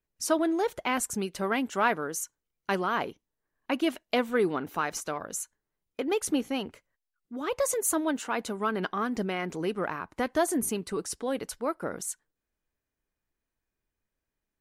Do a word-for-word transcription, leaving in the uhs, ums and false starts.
So when Lyft asks me to rank drivers, I lie. I give everyone five stars. It makes me think, why doesn't someone try to run an on-demand labor app that doesn't seem to exploit its workers?